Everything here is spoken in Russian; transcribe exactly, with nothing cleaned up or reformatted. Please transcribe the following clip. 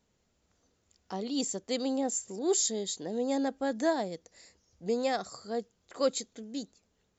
алиса ты меня слушаешь на меня нападает меня хочет убить